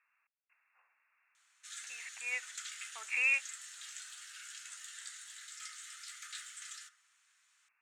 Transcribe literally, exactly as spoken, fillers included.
Кис-кис, молчи.